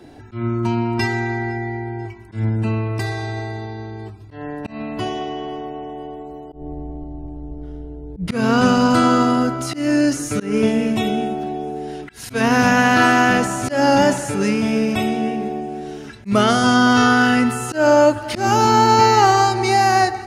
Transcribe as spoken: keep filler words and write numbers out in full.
Go to sleep, fast asleep, mind so calm.